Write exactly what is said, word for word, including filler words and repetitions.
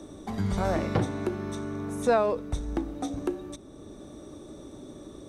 All right. So